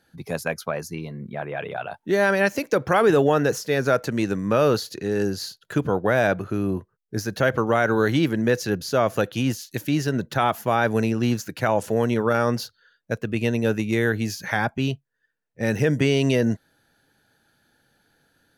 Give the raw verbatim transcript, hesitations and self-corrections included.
because X, Y, Z, and yada, yada, yada. Yeah, I mean, I think the probably the one that stands out to me the most is Cooper Webb, who is the type of rider where he even admits it himself. Like he's if he's in the top five when he leaves the California rounds at the beginning of the year, he's happy. And him being in